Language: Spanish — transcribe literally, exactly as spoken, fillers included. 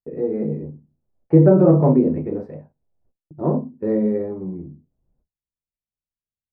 eh, ¿qué tanto nos conviene que lo sea? ¿No? Eh,